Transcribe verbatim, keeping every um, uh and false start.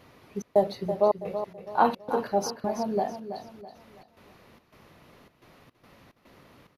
he said to the boy, after the customer had left.